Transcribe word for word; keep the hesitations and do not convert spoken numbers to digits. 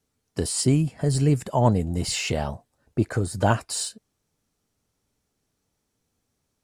The sea has lived on in this shell because that's